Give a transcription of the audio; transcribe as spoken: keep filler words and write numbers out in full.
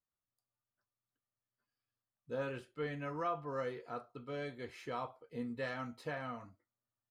There has been a robbery at the burger shop in downtown.